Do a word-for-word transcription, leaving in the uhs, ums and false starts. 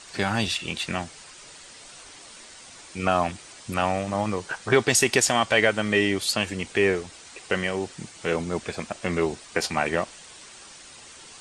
Ai, gente, não. Não, não, não, não. Porque eu pensei que ia ser uma pegada meio San Junipero, que pra mim é o, é o meu, person... é o meu personagem, ó.